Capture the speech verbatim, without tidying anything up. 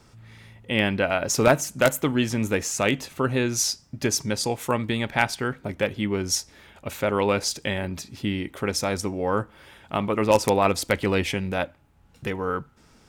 And uh, so that's that's the reasons they cite for his dismissal from being a pastor, like that he was a Federalist and he criticized the war. Um, but there's also a lot of speculation that they were